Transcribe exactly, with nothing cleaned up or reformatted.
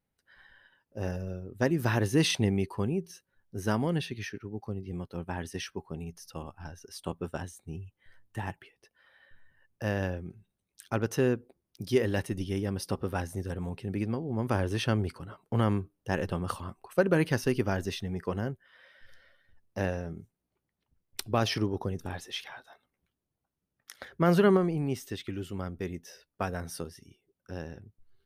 ولی ورزش نمی کنید، زمانشه که شروع بکنید یه مقدار ورزش بکنید تا از استاپ وزنی در بیاد. البته یه علت دیگه هم استاپ وزنی داره. ممکنه بگید من من ورزش هم میکنم، اونم در ادامه خواهم گفت، ولی برای کسایی که ورزش نمیکنن باید شروع بکنید ورزش کردن. منظورم هم این نیستش که لزوما برید بدنسازی.